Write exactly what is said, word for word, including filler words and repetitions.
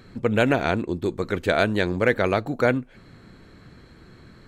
pendanaan untuk pekerjaan yang mereka lakukan